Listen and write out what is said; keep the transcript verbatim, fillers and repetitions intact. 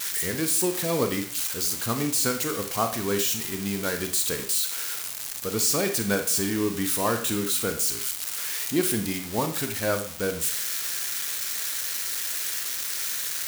and its locality as the coming center of population in the United States. But a site in that city would be far too expensive, if indeed one could have been